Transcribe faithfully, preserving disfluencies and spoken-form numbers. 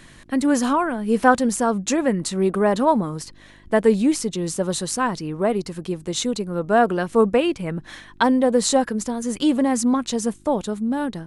and to his horror he felt himself driven to regret almost that the usages of a society ready to forgive the shooting of a burglar forbade him, under the circumstances, even as much as a thought of murder.